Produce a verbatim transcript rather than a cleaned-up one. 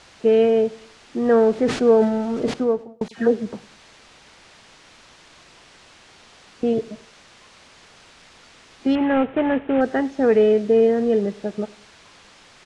que no, que estuvo, estuvo como flojito. Sí, sí, no, que no estuvo tan chévere el de Daniel Mestazma.